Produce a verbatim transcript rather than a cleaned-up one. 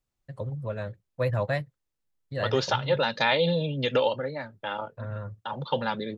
nó cũng gọi là quen thuộc ấy, với Mà lại nó tôi sợ cũng nhất là cái nhiệt độ ở đấy nha. Trời ơi, à, nóng không làm được